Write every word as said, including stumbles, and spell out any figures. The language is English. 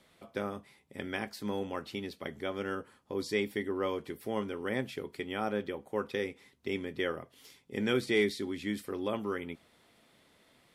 and Maximo Martinez by Governor Jose Figueroa to form the Rancho Cañada del Corte de Madera. In those days, it was used for lumbering.